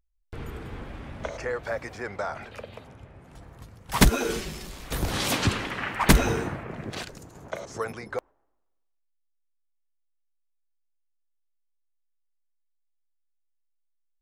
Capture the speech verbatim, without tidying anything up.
Care package inbound. Friendly go.